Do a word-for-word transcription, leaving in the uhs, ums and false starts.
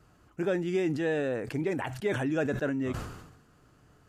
그러니까 이게 이제 굉장히 낮게 관리가 됐다는 얘기.